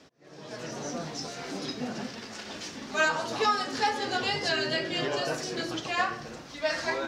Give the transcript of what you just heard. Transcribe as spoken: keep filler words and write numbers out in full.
Voilà, en tout cas, on est très honorés d'accueillir Justin Nozuka qui va être